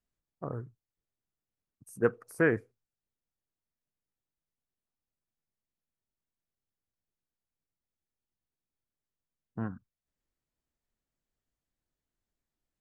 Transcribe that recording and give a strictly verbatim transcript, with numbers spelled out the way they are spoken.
A ver, de- sí, mm,